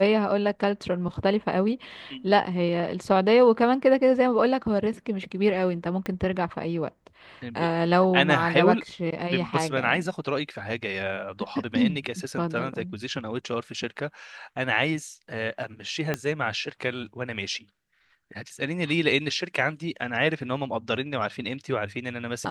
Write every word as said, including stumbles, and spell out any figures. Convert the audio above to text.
هي هقول لك كالتشر مختلفة قوي. مم. لا هي السعودية، وكمان كده كده زي ما بقول لك هو الريسك مش كبير قوي، انت ممكن ترجع في اي وقت ب- آه لو ما انا هحاول. عجبكش اي ب- بص، حاجة انا عايز يعني. اخد رايك في حاجه يا ضحى، بما انك اساسا اتفضل تالنت قول. اكوزيشن او اتش ار في شركه. انا عايز آه، امشيها ازاي مع الشركه ال- وانا ماشي. هتساليني ليه؟ لان الشركه عندي انا عارف ان هم مقدريني وعارفين قيمتي وعارفين ان انا ماسك